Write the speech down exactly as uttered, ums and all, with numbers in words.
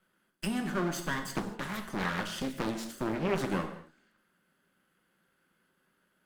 and her response to backlash she faced four years ago.